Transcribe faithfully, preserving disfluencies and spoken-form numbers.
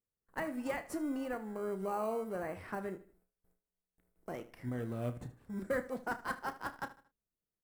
I've yet to meet a Merlot that I haven't, like... Merloved? Merlot.